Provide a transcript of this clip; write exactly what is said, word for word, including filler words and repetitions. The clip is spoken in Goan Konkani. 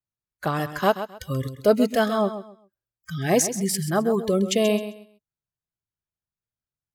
काळखाक थर्त भितां हांव. कांयच दिसना भोंवतणचें.